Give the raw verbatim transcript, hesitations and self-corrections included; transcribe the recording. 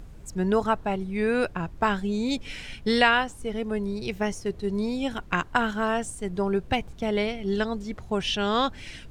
n'aura pas lieu à Paris. La cérémonie va se tenir à Arras, dans le Pas-de-Calais, lundi prochain.